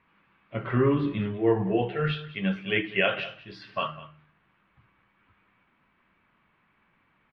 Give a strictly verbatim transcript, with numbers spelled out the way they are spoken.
A cruise in warm waters in a sleek yacht is fun.